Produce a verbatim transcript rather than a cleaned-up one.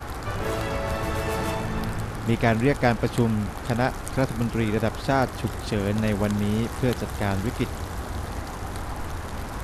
มีการเรียกการประชุมคณะรัฐมนตรีระดับชาติฉุกเฉินในวันนี้เพื่อจัดการวิกฤต